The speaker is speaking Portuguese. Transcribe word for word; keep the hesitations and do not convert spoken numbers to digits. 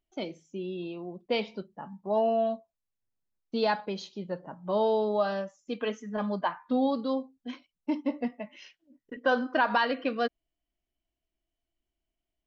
sei se o texto tá bom, se a pesquisa tá boa, se precisa mudar tudo, se todo o trabalho que você